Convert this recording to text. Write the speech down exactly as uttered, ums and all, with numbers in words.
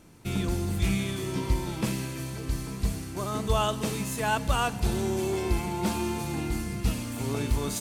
E ouviu quando a luz se apagou, foi você.